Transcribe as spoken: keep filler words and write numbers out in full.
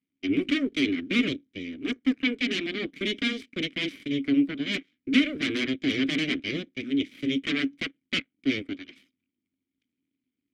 無関係なベルって全く関係ないものを繰り返し繰り返しすり込むことで、ベルが鳴るとよだれが出るっていうふうにすり替わっちゃったということです。